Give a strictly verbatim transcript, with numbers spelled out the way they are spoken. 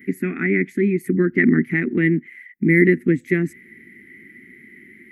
So I actually used to work at Marquette when Meredith was just